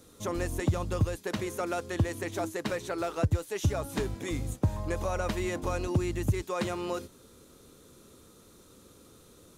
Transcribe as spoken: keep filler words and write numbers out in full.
En essayant de rester pisse à la télé, c'est chasse et pêche, à la radio c'est chiasse et pisse. N'est pas la vie épanouie du citoyen mode.